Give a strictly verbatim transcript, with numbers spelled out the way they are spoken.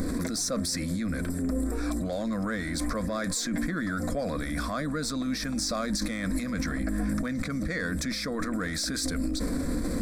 with the subsea unit. Long arrays provide superior quality, high-resolution side-scan imagery when compared to short-array systems.